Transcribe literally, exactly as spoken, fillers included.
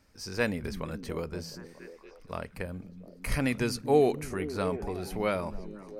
There's any, there's one or two others, like um, Canida's Ort, for example, as well.